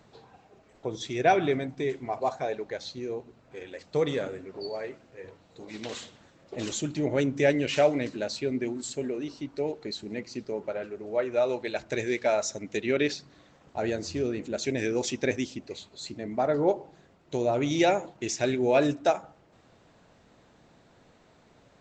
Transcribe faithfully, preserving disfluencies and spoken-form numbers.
considerablemente más baja de lo que ha sido eh, la historia del Uruguay. Eh, tuvimos en los últimos veinte años ya una inflación de un solo dígito, que es un éxito para el Uruguay, dado que las tres décadas anteriores habían sido de inflaciones de dos y tres dígitos. Sin embargo, todavía es algo alta